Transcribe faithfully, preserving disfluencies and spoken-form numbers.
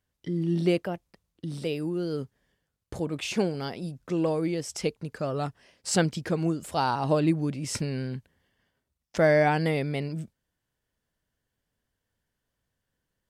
lækkert lavede produktioner i glorious technicolor, som de kom ud fra Hollywood i sådan fyrrerne, men